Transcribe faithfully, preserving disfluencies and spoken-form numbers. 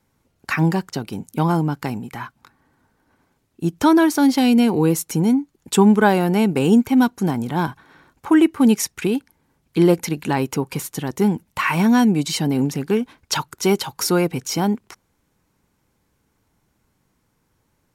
감각적인 영화음악가입니다. 이터널 선샤인의 오에스티는 존 브라이언의 메인 테마뿐 아니라 폴리포닉 스프리, 일렉트릭 라이트 오케스트라 등 다양한 뮤지션의 음색을 적재적소에 배치한